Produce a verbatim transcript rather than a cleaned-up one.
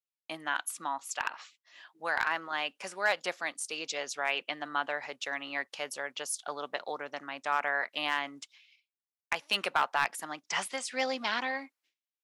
in that small stuff where I'm like, because we're at different stages, right, in the motherhood journey. Your kids are just a little bit older than my daughter. And I think about that because I'm like, does this really matter?